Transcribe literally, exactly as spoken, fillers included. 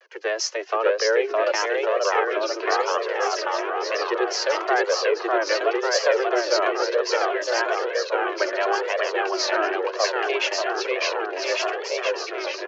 For this, they thought of burying the cabin in the ground and did it so privately that nobody discovered the zone until some years later, when no one had any concern with publication of the history.